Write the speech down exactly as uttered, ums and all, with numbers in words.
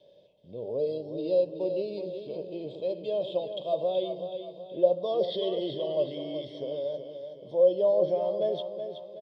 Noémie est boniche et fait bien son travail, là-bas chez les gens riches, voyant jamais